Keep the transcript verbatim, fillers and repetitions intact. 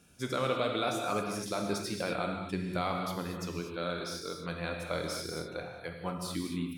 ist jetzt einmal dabei belassen, aber dieses Land, das zieht halt an, denn da muss man hin zurück, da ist äh, mein Herz, da ist äh, der Once You Leave